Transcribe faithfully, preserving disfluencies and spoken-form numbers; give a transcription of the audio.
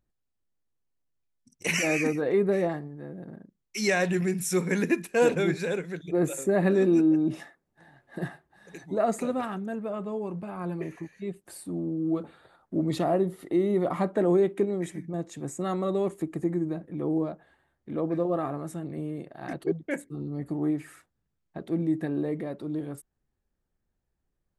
ده ده ده ايه ده يعني ده؟ يعني من سهولتها ده, انا ده, مش عارف اللي ده انت السهل عملته ده. ال... لا اصل بقى المجتمع. عمال بقى ادور بقى على مايكروكيفس و... ومش عارف ايه، حتى لو هي الكلمه مش بتماتش، بس انا عمال ادور في الكاتيجوري ده اللي هو اللي هو بدور على مثلا ايه، هتقول لي مثلا مايكروويف، هتقول لي تلاجة، هتقول لي غسالة.